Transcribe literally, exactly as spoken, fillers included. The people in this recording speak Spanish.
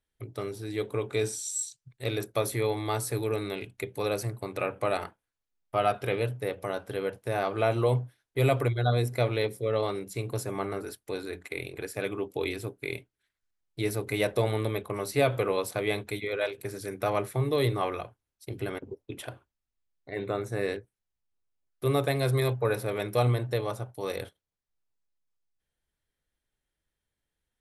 Entonces yo creo que es el espacio más seguro en el que podrás encontrar para, para atreverte, para atreverte a hablarlo. Yo la primera vez que hablé fueron cinco semanas después de que ingresé al grupo y eso que, y eso que ya todo el mundo me conocía, pero sabían que yo era el que se sentaba al fondo y no hablaba, simplemente escuchaba. Entonces, tú no tengas miedo por eso, eventualmente vas a poder.